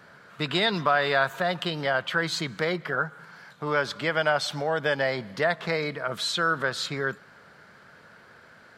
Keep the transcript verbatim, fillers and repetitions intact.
Begin by uh, thanking uh, Tracy Baker, who has given us more than a decade of service here.